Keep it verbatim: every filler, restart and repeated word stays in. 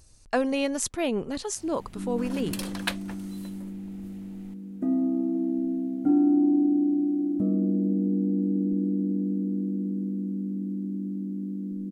Only in the spring, let us look before we leap.